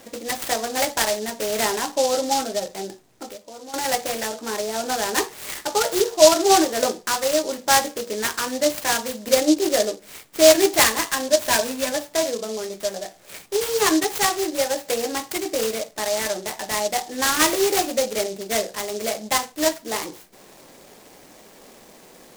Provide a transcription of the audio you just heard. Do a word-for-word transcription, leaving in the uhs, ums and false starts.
വികസിക്കുന്ന സ്രവങ്ങളെ പറയുന്ന പേരാണ് ഹോർമോണുകൾ എന്ന്. ഓക്കെ, ഹോർമോണുകളൊക്കെ എല്ലാവർക്കും അറിയാവുന്നതാണ്. അപ്പോൾ ഈ ഹോർമോണുകളും അവയെ ഉൽപ്പാദിപ്പിക്കുന്ന അന്തസ്രാവി ഗ്രന്ഥികളും ചേർന്നിട്ടാണ് അന്തസ്രാവി വ്യവസ്ഥ രൂപം കൊണ്ടിട്ടുള്ളത്. ഇനി ഈ അന്തസ്രാവി വ്യവസ്ഥയെ മറ്റൊരു പേര് പറയാറുണ്ട്, അതായത് നാളീരഹിത ഗ്രന്ഥികൾ അല്ലെങ്കിൽ ഡക്ട്ലെസ് ഗ്ലാൻഡ്സ്.